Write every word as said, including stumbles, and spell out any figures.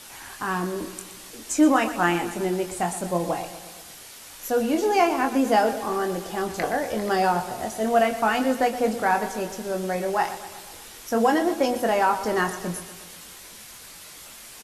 um, to my clients in an accessible way. So usually I have these out on the counter in my office, and what I find is that kids gravitate to them right away. So one of the things that I often ask kids